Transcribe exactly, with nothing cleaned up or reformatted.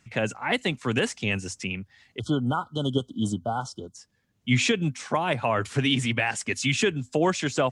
Because I think for this Kansas team, if you're not going to get the easy baskets, you shouldn't try hard for the easy baskets. You shouldn't force yourself